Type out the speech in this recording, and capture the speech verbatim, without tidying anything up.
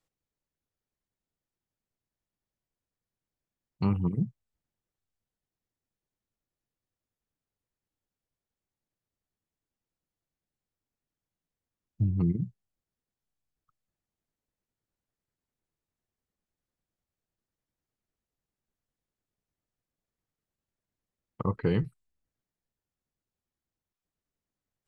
Ujú. Ujú. Ok.